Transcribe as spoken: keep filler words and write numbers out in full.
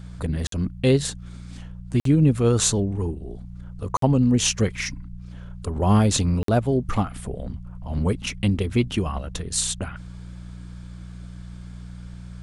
organism is the universal rule, the common restriction, the rising level platform on which individualities stand.